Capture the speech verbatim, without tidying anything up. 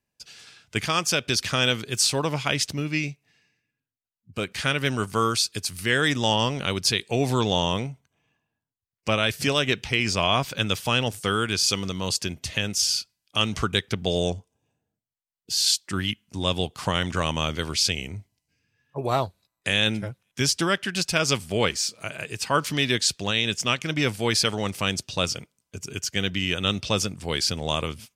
The concept is kind of, it's sort of a heist movie, but kind of in reverse. It's very long. I would say over long, but I feel like it pays off. And the final third is some of the most intense, unpredictable street level crime drama I've ever seen. Oh, wow. And okay. This director just has a voice. It's hard for me to explain. It's not going to be a voice everyone finds pleasant. It's it's going to be an unpleasant voice in a lot of